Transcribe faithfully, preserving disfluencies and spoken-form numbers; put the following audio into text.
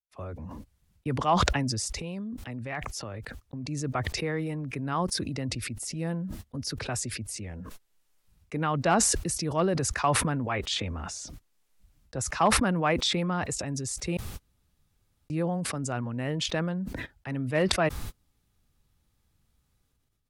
folgen. Ihr braucht ein System, ein Werkzeug, um diese Bakterien genau zu identifizieren und zu klassifizieren. Genau das ist die Rolle des Kaufmann-White-Schemas. Das Kaufmann-White-Schema ist ein System von Salmonellenstämmen, einem weltweiten